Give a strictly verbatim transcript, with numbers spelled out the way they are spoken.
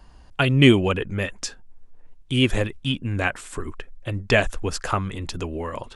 I knew what it meant. Eve had eaten that fruit, and death was come into the world.